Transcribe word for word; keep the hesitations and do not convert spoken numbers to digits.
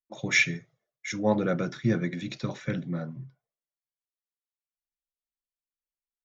Crochet, jouant de la batterie avec Victor Feldman.